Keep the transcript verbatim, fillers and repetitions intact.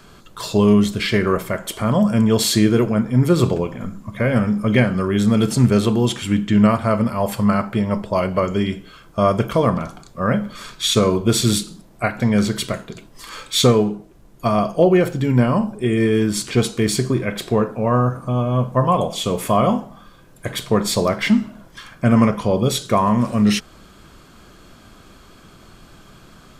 close the shader effects panel, and you'll see that it went invisible again. Okay, and again, the reason that it's invisible is because we do not have an alpha map being applied by the uh, the color map. All right, so this is acting as expected. So uh, all we have to do now is just basically export our uh, our model. So File, Export Selection, and I'm going to call this Gong underscore.